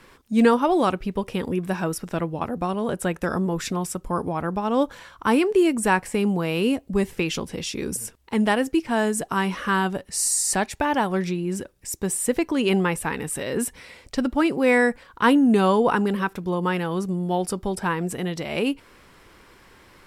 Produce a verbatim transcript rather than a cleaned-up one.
You know how a lot of people can't leave the house without a water bottle? It's like their emotional support water bottle. I am the exact same way with facial tissues. And that is because I have such bad allergies, specifically in my sinuses, to the point where I know I'm going to have to blow my nose multiple times in a day.